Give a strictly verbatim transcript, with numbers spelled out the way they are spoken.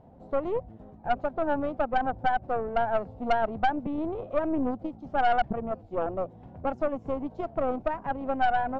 Lì, a un certo momento abbiamo fatto la, sfilare i bambini e a minuti ci sarà la premiazione. Verso le sedici e trenta arriveranno